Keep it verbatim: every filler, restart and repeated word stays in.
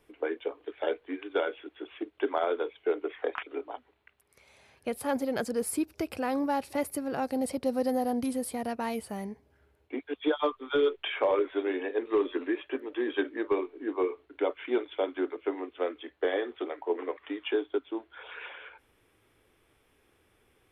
weiter. Das heißt, dieses Jahr ist es das siebte Mal, dass wir das Festival machen. Jetzt haben Sie dann also das siebte Klangwald-Festival organisiert. Wer wird denn da dann dieses Jahr dabei sein? Dieses Jahr wird also eine endlose Liste. Natürlich sind über, über ich glaube, vierundzwanzig oder fünfundzwanzig Bands und dann kommen noch D Js dazu.